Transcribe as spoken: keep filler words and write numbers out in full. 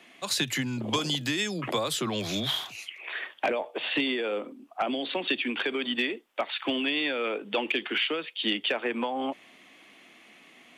Alors, c'est une bonne idée ou pas, selon vous ? Alors, c'est, euh, à mon sens, c'est une très bonne idée parce qu'on est euh, dans quelque chose qui est carrément